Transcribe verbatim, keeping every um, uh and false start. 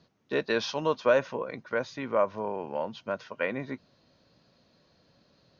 Dit is zonder twijfel een kwestie waarvoor we ons met verenigde